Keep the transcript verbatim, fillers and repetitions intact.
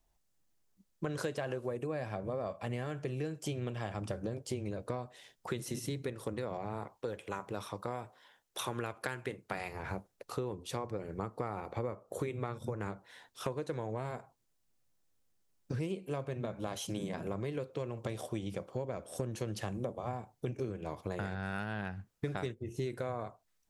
มันเคยจารึกไว้ด้วยอะครับว่าแบบอันเนี้ยมันเป็นเรื่องจริงมันถ่ายทำจากเรื่องจริงแล้วก็ควีนซิซี่เป็นคนที่แบบว่าเปิดรับแล้วเขาก็พร้อมรับการเปลี่ยนแปลงอะครับคือผมชอบแบบนั้นมากกว่าเพราะแบบควีนบางคนนะครับเขาก็จะมองว่า เฮ้ยเราเป็นแบบราชินีอ่ะเราไม่ลดตัวลงไปคุยกับพวกแบบคนชนชั้นแบบว่าอื่นๆหรอกอะไรอ่เงี้ยาซึ่งควีนครับซิซี่ก็